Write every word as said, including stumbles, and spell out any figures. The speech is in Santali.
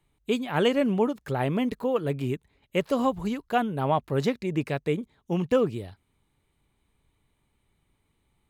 ᱤᱧ ᱟᱞᱮᱨᱮᱱ ᱢᱩᱲᱩᱫ ᱠᱞᱟᱭᱮᱱᱴ ᱠᱚ ᱞᱟᱹᱜᱤᱫ ᱮᱛᱚᱦᱚᱵ ᱦᱩᱭᱩᱜ ᱠᱟᱱ ᱱᱟᱶᱟ ᱯᱨᱳᱡᱮᱠᱴ ᱤᱫᱤ ᱠᱟᱛᱮᱧ ᱩᱢᱴᱟᱹᱣ ᱜᱮᱭᱟ ᱾